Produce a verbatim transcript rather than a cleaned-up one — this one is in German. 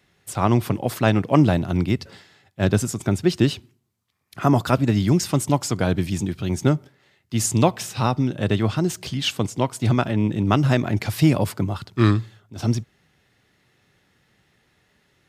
Zahlung von Offline und Online angeht. Äh, das ist uns ganz wichtig. Haben auch gerade wieder die Jungs von Snox so geil bewiesen übrigens, ne? Die Snox haben, äh, der Johannes Kliesch von Snox, die haben ja ein, in Mannheim ein Café aufgemacht. Mhm. Und das haben sie